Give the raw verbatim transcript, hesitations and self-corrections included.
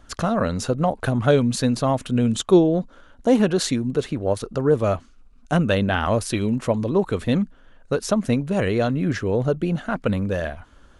Clarence had not come home since afternoon school. They had assumed that he was at the river, and they now assumed from the look of him that something very unusual had been happening there.